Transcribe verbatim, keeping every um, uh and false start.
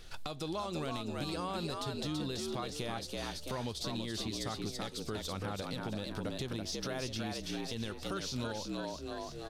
Of the long-running, long Beyond, Beyond the To-Do List podcast, podcast, for almost ten years, he's talked with experts on how to implement productivity strategies in their personal